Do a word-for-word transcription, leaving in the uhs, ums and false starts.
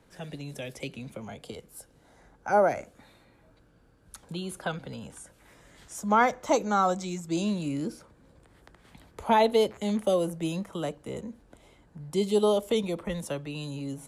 companies are taking from our kids. All right. These companies. Smart technology is being used. Private info is being collected. Digital fingerprints are being used.